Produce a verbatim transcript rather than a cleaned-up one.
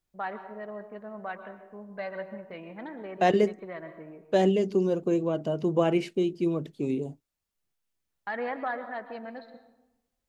बारिश वगैरह होती है तो हमें वाटर प्रूफ बैग रखनी चाहिए, है ना, ले पहले लेके जाना चाहिए। पहले तू मेरे को एक बात बता, तू बारिश पे ही क्यों अटकी हुई है? अरे यार बारिश आती है, मैंने सु-